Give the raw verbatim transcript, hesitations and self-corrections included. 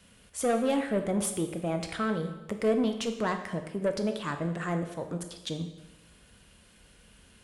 Sylvia heard them speak of Aunt Connie, the good-natured black cook who lived in a cabin behind the Fultons' kitchen.